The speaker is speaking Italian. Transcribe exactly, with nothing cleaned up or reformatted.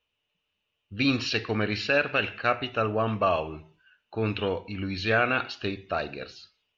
Vinse come riserva il Capital One Bowl contro i Louisiana State Tigers.